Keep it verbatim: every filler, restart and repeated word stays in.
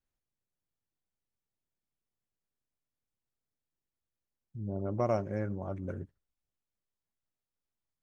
يعني عبارة عن ايه المعادلة دي؟